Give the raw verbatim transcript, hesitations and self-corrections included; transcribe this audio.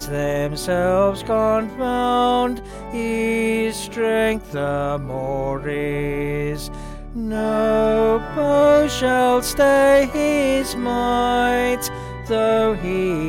themselves confound, His strength the more is. No foe shall stay His might, though He